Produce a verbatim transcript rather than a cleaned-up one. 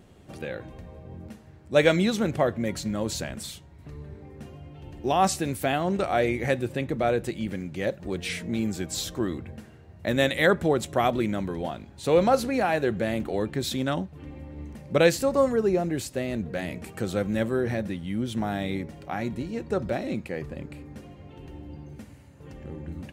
there. Like, amusement park makes no sense. Lost and Found, I had to think about it to even get, which means it's screwed. And then airport's probably number one. So it must be either bank or casino. But I still don't really understand bank, because I've never had to use my I D at the bank, I think.